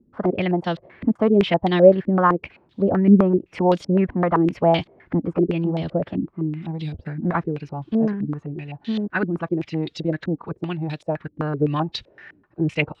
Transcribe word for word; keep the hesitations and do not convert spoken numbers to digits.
that element of custodianship, and I really feel like we are moving towards new paradigms where there's going to be a new way of working. Mm, I really hope so. I feel it as well, mm. as you were saying earlier. Mm. I was once lucky enough to, to be in a talk with someone who had sat with the Vermont State